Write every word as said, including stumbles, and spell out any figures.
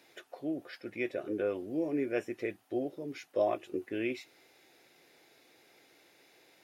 Krug studierte an der Ruhr-Universität Bochum Sport und Griechisch.